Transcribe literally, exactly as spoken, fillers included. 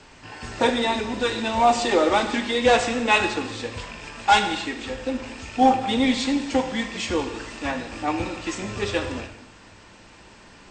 Tabii yani burada inanılmaz şey var. Ben Türkiye'ye gelseydim nerede çalışacak? Hangi işi yapacaktım? Bu benim için çok büyük bir şey oldu. Yani ben bunu kesinlikle şey yapmıyorum.